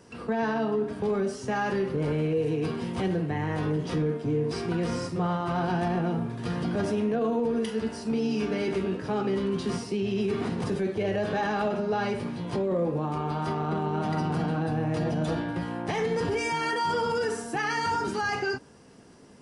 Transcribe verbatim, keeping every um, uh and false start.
Crowd for a Saturday, and the manager gives me a smile, 'cause he knows that it's me they've been coming to see, to forget about life for a while.